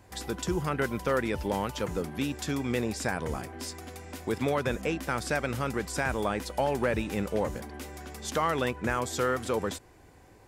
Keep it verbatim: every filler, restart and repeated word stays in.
It's the two hundred thirtieth launch of the V two mini satellites. With more than eight thousand seven hundred satellites already in orbit, Starlink now serves over